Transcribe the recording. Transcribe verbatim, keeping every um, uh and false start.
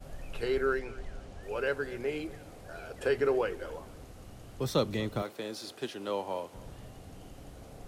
catering, whatever you need. Uh, take it away, Noah. What's up, Gamecock fans? This is pitcher Noah Hall.